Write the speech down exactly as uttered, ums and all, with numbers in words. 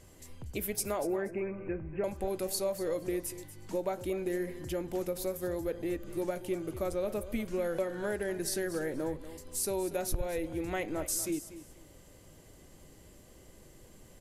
If it's not working, just jump out of software updates, go back in there, jump out of software update, go back in, because a lot of people are, are murdering the server right now, so that's why you might not see it.